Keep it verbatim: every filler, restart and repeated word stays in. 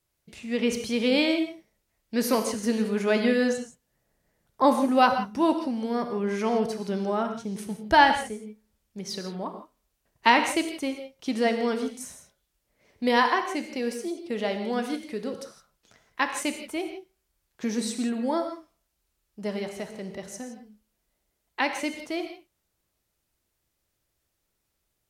Puis respirer, me sentir de nouveau joyeuse, en vouloir beaucoup moins aux gens autour de moi qui ne font pas assez, mais selon moi, à accepter qu'ils aillent moins vite, mais à accepter aussi que j'aille moins vite que d'autres, accepter que je suis loin derrière certaines personnes, accepter